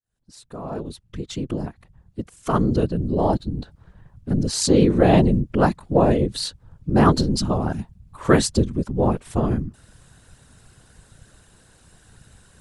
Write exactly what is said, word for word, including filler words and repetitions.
The sky was pitchy black. It thundered and lightened, and the sea ran in black waves, mountains high, crested with white foam.